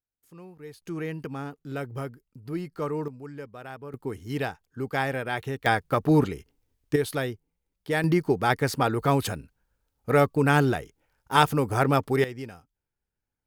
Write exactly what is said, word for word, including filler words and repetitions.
आफ्नो रेस्टुरेन्टमा लगभग दुई करोड मूल्य बराबरको हिरा लुकाएर राखेका कपुरले त्यसलाई क्यान्डीको बाकसमा लुकाउँछन् र कुनाललाई आफ्नो घरमा पुऱ्याइदिन